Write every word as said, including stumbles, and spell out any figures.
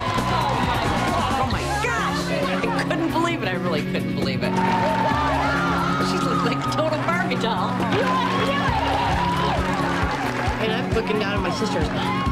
Oh my gosh! I couldn't believe it. I really couldn't believe it. She looked like a total Barbie doll. And I'm looking down at my sister's.